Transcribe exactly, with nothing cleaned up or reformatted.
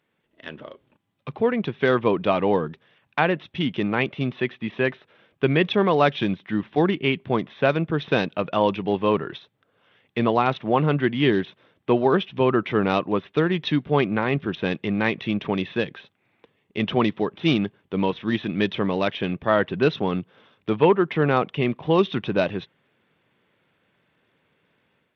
and vote. According to fair vote dot org, at its peak in nineteen sixty-six, the midterm elections drew forty-eight point seven percent of eligible voters. In the last one hundred years, the worst voter turnout was thirty-two point nine percent in nineteen twenty-six. In twenty fourteen, the most recent midterm election prior to this one, the voter turnout came closer to that historical